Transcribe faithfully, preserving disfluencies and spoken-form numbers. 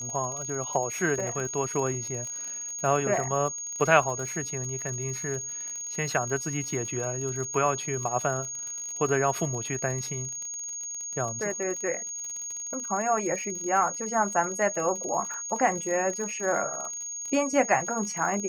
况了，就是好事你会多说一些，然后有什么不太好的事情，你肯定是先想着自己解决，就是不要去麻烦或者让父母去担心，这样子。对对对，跟朋友也是一样，就像咱们在德国，我感觉就是边界感更强一点，